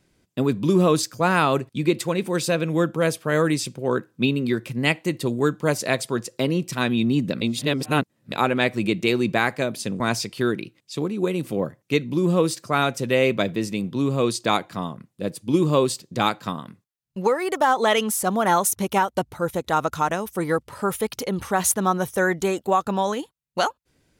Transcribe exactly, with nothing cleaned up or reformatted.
And with Bluehost Cloud, you get twenty-four seven WordPress priority support, meaning you're connected to WordPress experts anytime you need them. And you just not automatically get daily backups and class security. So what are you waiting for? Get Bluehost Cloud today by visiting bluehost dot com. That's bluehost dot com. Worried about letting someone else pick out the perfect avocado for your perfect impress them on the third date guacamole? Well,